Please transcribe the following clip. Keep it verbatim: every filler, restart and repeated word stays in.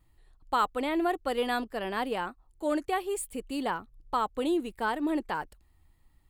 पापण्यांवर परिणाम करणाऱ्या कोणत्याही स्थितीला पापणी विकार म्हणतात.